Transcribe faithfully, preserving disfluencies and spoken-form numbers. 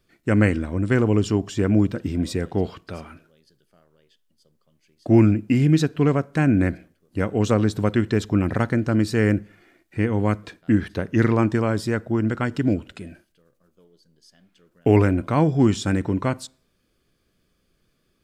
ja meillä on velvollisuuksia muita ihmisiä kohtaan. Kun ihmiset tulevat tänne ja osallistuvat yhteiskunnan rakentamiseen, he ovat yhtä irlantilaisia kuin me kaikki muutkin. Olen kauhuissani, kun katson,